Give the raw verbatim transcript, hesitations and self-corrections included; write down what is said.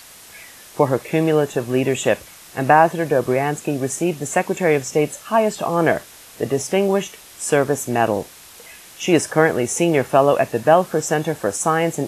For her cumulative leadership, Ambassador Dobriansky received the Secretary of State's highest honor, the Distinguished Service Medal. She is currently Senior Fellow at the Belfer Center for Science and